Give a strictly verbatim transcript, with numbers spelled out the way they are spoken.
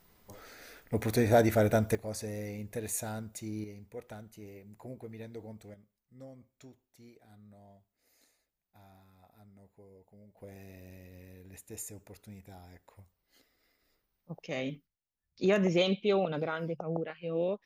l'opportunità di fare tante cose interessanti e importanti e comunque mi rendo conto che non tutti hanno, ah, hanno co- comunque le stesse opportunità, ecco. Ok. Io ad esempio una grande paura che ho